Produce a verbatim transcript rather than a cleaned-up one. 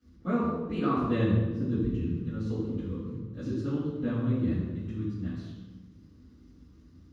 Well, be off, then," said the pigeon in a sulky tone, as it settled down again into its nest.